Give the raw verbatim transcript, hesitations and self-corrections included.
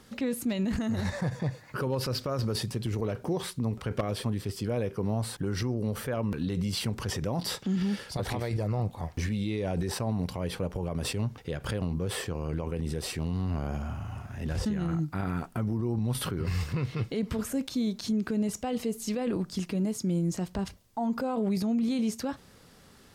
Quelques semaines. Comment ça se passe ? Bah, c'était toujours la course, donc préparation du festival, elle commence le jour où on ferme l'édition précédente. Mmh. C'est un travail d'un an, quoi. Juillet à décembre, on travaille sur la programmation et après on bosse sur l'organisation. Euh, et là, c'est mmh. un, un, un boulot monstrueux. Et pour ceux qui, qui ne connaissent pas le festival ou qui le connaissent mais ne savent pas encore ou ils ont oublié l'histoire,